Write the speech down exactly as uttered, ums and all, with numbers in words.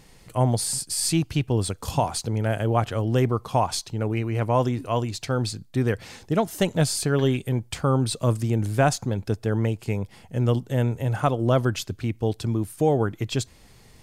almost see people as a cost. I mean, I, I watch a oh, labor cost. You know, we, we have all these all these terms that do there. They don't think necessarily in terms of the investment that they're making and the and, and how to leverage the people to move forward. It just